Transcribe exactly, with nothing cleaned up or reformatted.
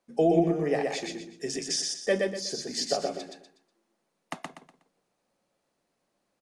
organ reaction is extensively studied.